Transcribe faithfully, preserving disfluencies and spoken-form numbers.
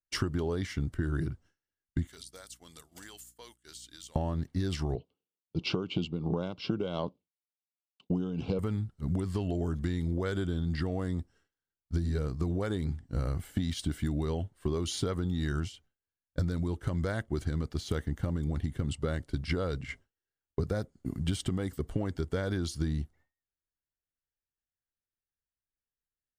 tribulation period, because that's when the real focus is on Israel. The church has been raptured out. We're in heaven with the Lord, being wedded and enjoying the uh, the wedding uh, feast, if you will, for those seven years. And then we'll come back with him at the second coming when he comes back to judge. But that, just to make the point that that is the